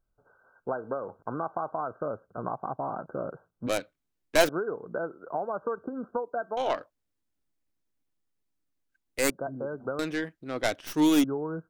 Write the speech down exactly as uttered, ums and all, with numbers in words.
Like, bro, I'm not five five, trust. I'm not five five, trust. But that's real. That's, all my short kings felt that bar. Eric, got Eric Bellinger, you know, got truly yours.